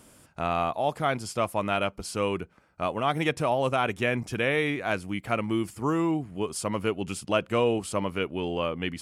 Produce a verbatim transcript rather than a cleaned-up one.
Uh, all kinds of stuff on that episode. Uh, we're not going to get to all of that again today as we kind of move through. We'll, some of it we'll just let go. Some of it will uh, maybe